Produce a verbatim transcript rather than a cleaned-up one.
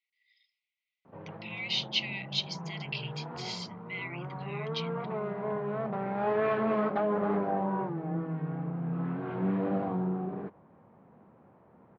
The parish church is dedicated to Saint Mary the Virgin.